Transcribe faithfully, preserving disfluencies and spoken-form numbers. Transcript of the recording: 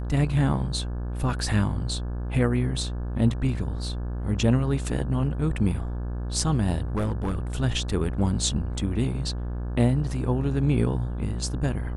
Daghounds, foxhounds, harriers, and beagles are generally fed on oatmeal. Some add well-boiled flesh to it once in two days, and the older the meal is, the better.